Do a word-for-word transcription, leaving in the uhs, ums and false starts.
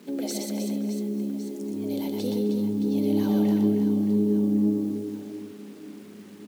presente, en el aquí y en el ahora.